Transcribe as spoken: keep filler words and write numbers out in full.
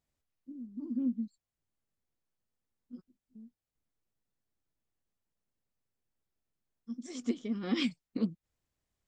ついていけない。